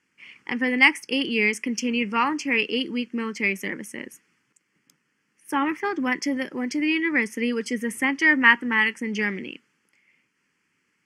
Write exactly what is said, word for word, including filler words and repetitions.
and for the next eight years continued voluntary eight-week military services. Sommerfeld went to, the, went to the university, which is the center of mathematics in Germany.